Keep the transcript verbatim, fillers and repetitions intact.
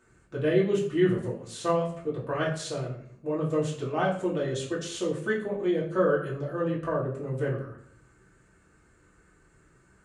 The day was beautiful, soft with a bright sun, one of those delightful days which so frequently occur in the early part of November.